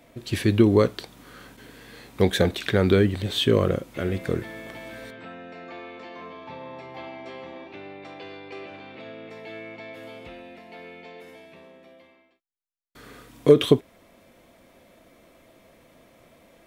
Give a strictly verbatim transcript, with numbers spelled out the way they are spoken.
qui fait deux watts. Donc c'est un petit clin d'œil bien sûr à l'école. Autre